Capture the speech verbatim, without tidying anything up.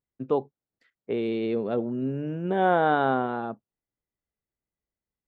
Eh, alguna